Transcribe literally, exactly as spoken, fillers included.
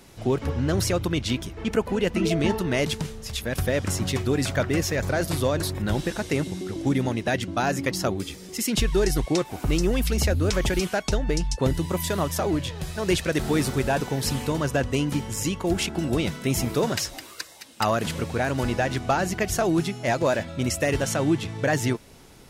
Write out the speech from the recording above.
corpo, não se automedique e procure atendimento médico. Se tiver febre, sentir dores de cabeça e atrás dos olhos, não perca tempo. Procure uma unidade básica de saúde. Se sentir dores no corpo, nenhum influenciador vai te orientar tão bem quanto um profissional de saúde. Não deixe para depois o cuidado com os sintomas da dengue, zika ou chikungunya. Tem sintomas? A hora de procurar uma unidade básica de saúde é agora. Ministério da Saúde, Brasil.